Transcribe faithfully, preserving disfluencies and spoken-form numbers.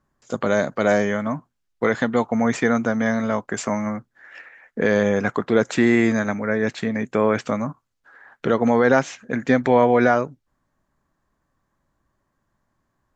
está para, para ello, ¿no? Por ejemplo, como hicieron también lo que son eh, la cultura china, la muralla china y todo esto, ¿no? Pero como verás, el tiempo ha volado.